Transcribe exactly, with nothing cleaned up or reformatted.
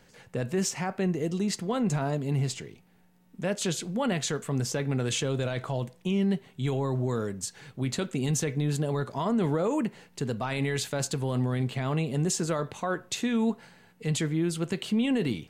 that this happened at least one time in history. That's just one excerpt from the segment of the show that I called In Your Words. We took the Insect News Network on the road to the Bioneers Festival in Marin County, and this is our part two interviews with the community.